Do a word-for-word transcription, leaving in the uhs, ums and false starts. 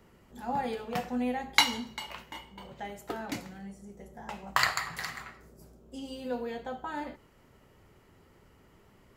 Ahora yo lo voy a poner aquí, voy a botar esta agua, no necesita esta agua, y lo voy a tapar.